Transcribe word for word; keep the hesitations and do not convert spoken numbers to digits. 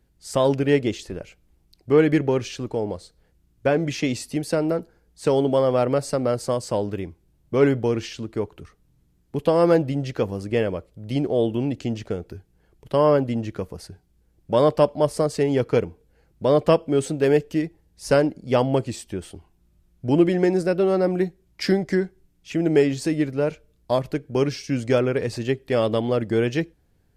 saldırıya geçtiler. Böyle bir barışçılık olmaz. Ben bir şey isteyeyim senden, sen onu bana vermezsen ben sana saldırayım. Böyle bir barışçılık yoktur. Bu tamamen dinci kafası. Gene bak, din olduğunun ikinci kanıtı. Bu tamamen dinci kafası. Bana tapmazsan seni yakarım. Bana tapmıyorsun demek ki sen yanmak istiyorsun. Bunu bilmeniz neden önemli? Çünkü şimdi meclise girdiler. Artık barış rüzgarları esecek diye adamlar görecek.